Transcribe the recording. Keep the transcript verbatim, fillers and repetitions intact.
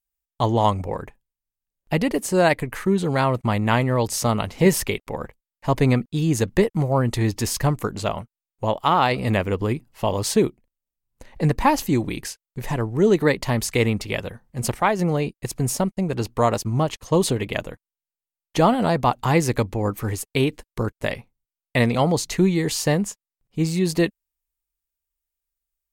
a longboard. I did it so that I could cruise around with my nine-year-old son on his skateboard, helping him ease a bit more into his discomfort zone, while I, inevitably, follow suit. In the past few weeks, we've had a really great time skating together, and surprisingly, it's been something that has brought us much closer together. John and I bought Isaac a board for his eighth birthday, and in the almost two years since, he's used it